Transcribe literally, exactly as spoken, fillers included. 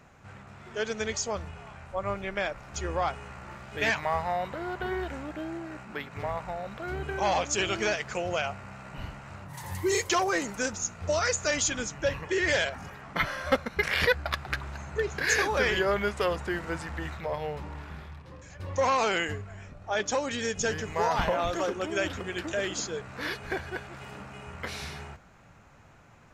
Go to the next one. One on your map, to your right. Leave now. my home, doo doo doo doo. Leave my home, doo doo. Oh, dude, look at that call out. Where are you going? The fire station is back there. What are you doing? To be honest, I was too busy beefing my horn. Bro, I told you to take Beef a right. I was like, look at that communication.